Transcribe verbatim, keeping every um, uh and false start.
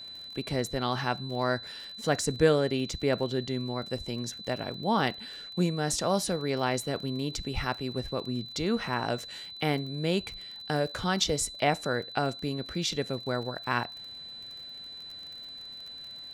because then I'll have more flexibility to be able to do more of the things that I want. We must also realize that we need to be happy with what we do have and make a conscious effort of being appreciative of where we're at.